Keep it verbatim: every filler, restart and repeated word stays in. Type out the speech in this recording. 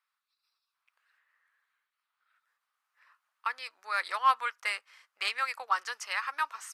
아니 뭐야, 영화 볼 때 네 명이 꼭 완전 제야? 한 명 봤,